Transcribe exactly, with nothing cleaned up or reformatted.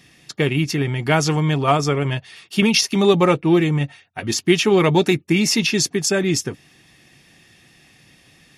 с корителями, газовыми лазерами, химическими лабораториями, обеспечивал работой тысячи специалистов.